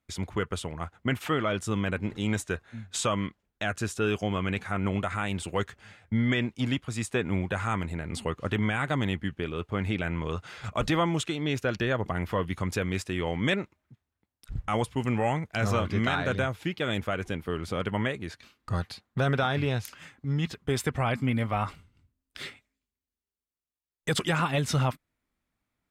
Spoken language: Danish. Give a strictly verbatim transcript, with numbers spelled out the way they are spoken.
som queer-personer. Man føler altid, at man er den eneste, mm. som er til stede i rummet, og man ikke har nogen, der har ens ryg. Men i lige præcis den uge, der har man hinandens ryg, og det mærker man i bybilledet på en helt anden måde. Og det var måske mest alt det, jeg var bange for, at vi kom til at miste i år. Men I was proven wrong. Altså, oh, mandag, der fik jeg rent faktisk den følelse, og det var magisk. Godt. Hvad med dig, Elias? Mit bedste Pride-minde var... Jeg tror, jeg har altid haft